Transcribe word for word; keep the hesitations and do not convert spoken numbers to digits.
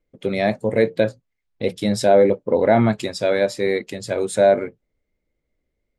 oportunidades correctas es quien sabe los programas, quien sabe hacer, quien sabe usar